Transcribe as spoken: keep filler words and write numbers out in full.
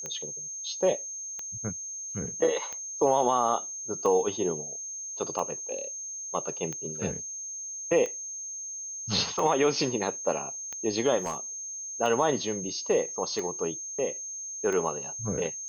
楽しく勉強して、はいはい、で、そのままずっとお昼もちょっと食べて、また検品のやつで、はい、そのままよじになったら、よじぐらいまあ、なる前に準備して、その仕事行って、夜までやって、はい、